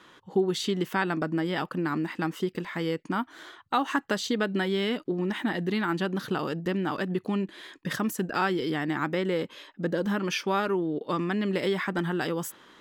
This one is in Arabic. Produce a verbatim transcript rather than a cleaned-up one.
وهو الشيء اللي فعلا بدنا إياه أو كنا عم نحلم فيه كل حياتنا، أو حتى شيء بدنا إياه ونحن قادرين عن جد نخلقه قدامنا. أوقات بيكون بخمس دقايق، يعني عبالي بدي أظهر مشوار ومن ملاقي أي حدا هلأ يوصل